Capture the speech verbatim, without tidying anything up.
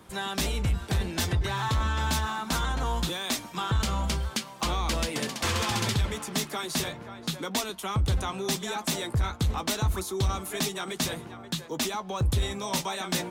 Na mi dipenda mi dia mano, yeah, mano. Oh boy, yeah. Me nyami ti mi kanche. Me born trumpet a move bi ati enka. I better for so I'm feeling nyami che. Obi abonte no buy a men.